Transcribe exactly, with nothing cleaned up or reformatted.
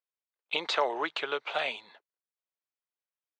Interauricular plane.